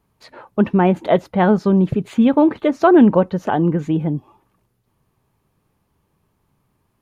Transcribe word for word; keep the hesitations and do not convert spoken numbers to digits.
und meist als Personifizierung des Sonnengottes angesehen.